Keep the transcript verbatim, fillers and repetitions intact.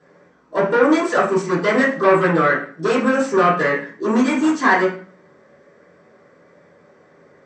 Opponents of his Lieutenant Governor, Gabriel Slaughter, immediately challenged